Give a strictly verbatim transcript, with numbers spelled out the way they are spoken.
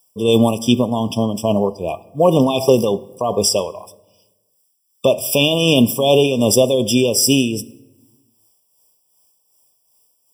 Do they want to keep it long-term and trying to work it out? More than likely, they'll probably sell it off. But Fannie and Freddie and those other G S Es,